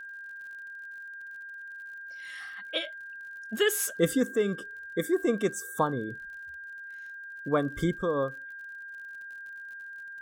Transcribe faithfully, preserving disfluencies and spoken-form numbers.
It, this if you think if you think it's funny when people